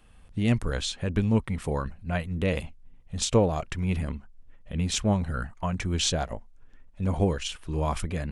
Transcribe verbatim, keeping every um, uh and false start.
The Empress had been looking for him night and day, and stole out to meet him, and he swung her onto his saddle, and the horse flew off again.